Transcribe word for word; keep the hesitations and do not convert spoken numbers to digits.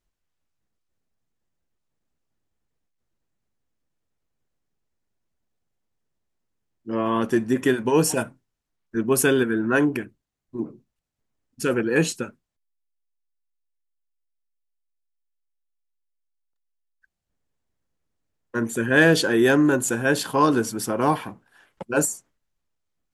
اه، تديك البوسة. البوسة اللي بالمانجا. البوسة بالقشطة. ما انساهاش ايام، ما انساهاش خالص بصراحة. بس